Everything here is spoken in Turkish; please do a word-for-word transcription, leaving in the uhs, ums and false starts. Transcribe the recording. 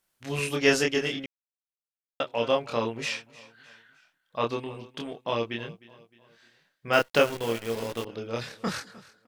buzlu gezegene iniyor. Adam kalmış. Adını unuttum abinin. Matt Damon oynuyor o adamı da galiba.